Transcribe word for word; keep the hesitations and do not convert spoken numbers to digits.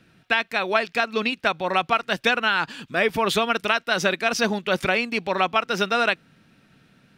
Ataca Wildcat Lunita por la parte externa. May for Summer trata de acercarse junto a Extra Indy por la parte central de la